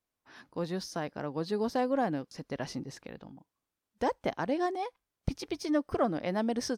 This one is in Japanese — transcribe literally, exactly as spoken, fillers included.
ごじゅっさいからごじゅうごさいぐらいの設定らしいんですけれども。だってあれがね、ピチピチの黒のエナメルスー